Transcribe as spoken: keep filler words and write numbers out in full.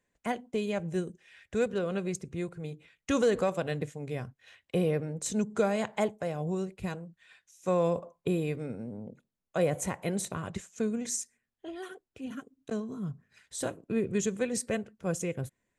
Alt det, jeg ved. Du er blevet undervist i biokemi. Du ved godt, hvordan det fungerer. Øhm, så nu gør jeg alt, hvad jeg overhovedet kan, for, øhm, og jeg tager ansvar, og det føles langt, langt bedre. Så vi er selvfølgelig spændt på at se resultatet.